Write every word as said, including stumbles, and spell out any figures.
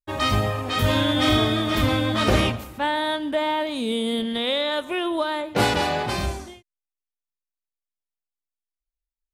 Mm, a big fine daddy in every way.